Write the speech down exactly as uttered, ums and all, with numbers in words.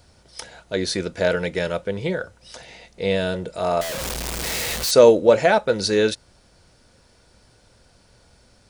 Uh, you see the pattern again up in here. And uh, so what happens is